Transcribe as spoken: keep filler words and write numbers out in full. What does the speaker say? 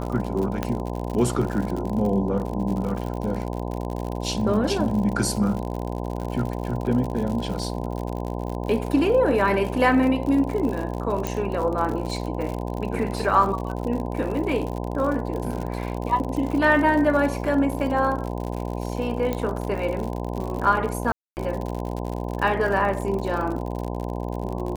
kültürü, oradaki Bozkır kültürü, Moğollar, Uygurlar, Türkler, Çin, Çin'in bir kısmı. Türk, Türk demek de yanlış aslında. Etkileniyor yani. Etkilenmemek mümkün mü? Komşuyla olan ilişkide. Bir evet. kültürü almamak mümkün mü? Değil. Doğru diyorsun. Evet. Yani türkülerden de başka mesela şeyleri çok severim. Arif Saadet'im, Erdal Erzincan,